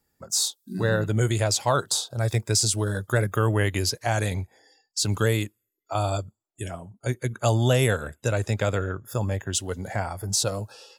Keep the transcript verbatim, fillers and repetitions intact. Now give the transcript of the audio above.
mm. where the movie has heart. And I think this is where Greta Gerwig is adding some great, uh, you know, a, a layer that I think other filmmakers wouldn't have. And so